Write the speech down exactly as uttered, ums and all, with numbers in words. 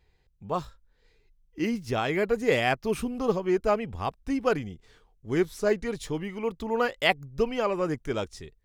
বাহ! এই জায়গাটা যে এত সুন্দর হবে তা আমি ভাবতেই পারিনি। ওয়েবসাইটের ছবিগুলোর তুলনায় একদমই আলাদা দেখতে লাগছে!